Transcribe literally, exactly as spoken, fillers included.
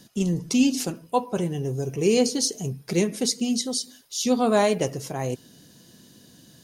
Yn in tiid fan oprinnende wurkleazers en krimpferskinsels sjogge wy dat de frije